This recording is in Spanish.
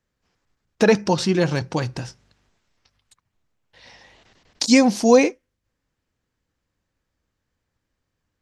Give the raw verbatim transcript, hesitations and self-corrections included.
Tres posibles respuestas. ¿Quién fue